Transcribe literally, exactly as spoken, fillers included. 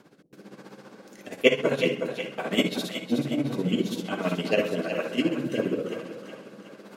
Aquest present present permès és compromís amb les necessitats de la relació anterior.